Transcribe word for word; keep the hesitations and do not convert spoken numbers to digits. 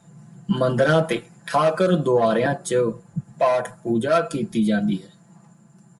ਮੰਦਰਾਂ ਤੇ ਠਾਕਰ ਦੁਆਰਿਆਂ ਚ ਪਾਠ ਪੂਜਾ ਕੀਤੀ ਜਾਂਦੀ ਹੈ